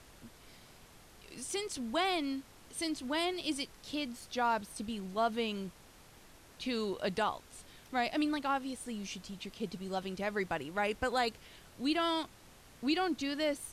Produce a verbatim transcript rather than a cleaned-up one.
since when, since when is it kids' jobs to be loving to adults, right? I mean, like, obviously you should teach your kid to be loving to everybody, right? But, like, we don't, we don't do this